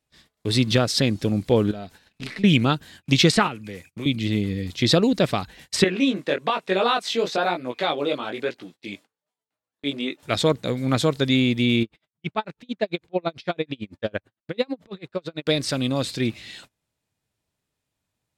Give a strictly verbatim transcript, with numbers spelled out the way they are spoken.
così già sentono un po' il, il clima. Dice salve, Luigi ci saluta e fa: se l'Inter batte la Lazio saranno cavoli amari per tutti. Quindi la sorta, una sorta di, di, di partita che può lanciare l'Inter. Vediamo un po' che cosa ne pensano i nostri